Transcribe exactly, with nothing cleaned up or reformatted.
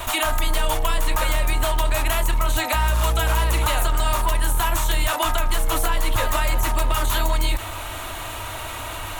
Херят меня у патика, я видел много грязи, прожигаю будто ратики. Со мной уходят старшие, я будто в детском садике. Твои типы бомжи, у них